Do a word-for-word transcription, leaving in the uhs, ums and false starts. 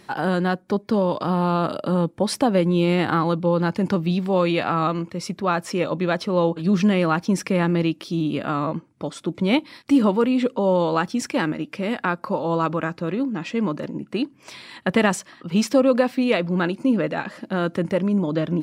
Na toto postavenie alebo na tento vývoj tej situácie obyvateľov Južnej Latinskej Ameriky postupne. Ty hovoríš o Latinskej Amerike ako o laboratóriu našej modernity. A teraz v historiografii aj v humanitných vedách ten termín modernita